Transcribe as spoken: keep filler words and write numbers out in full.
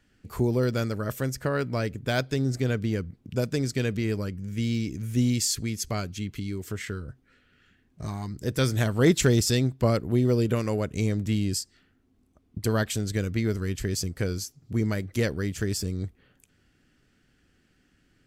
cooler than the reference card, like that thing's gonna be a that thing's gonna be like the the sweet spot G P U for sure. Um, it doesn't have ray tracing, but we really don't know what A M D's direction is going to be with ray tracing, because we might get ray tracing